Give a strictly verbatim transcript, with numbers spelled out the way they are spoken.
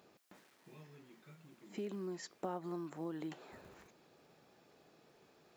фильмы с павлом волей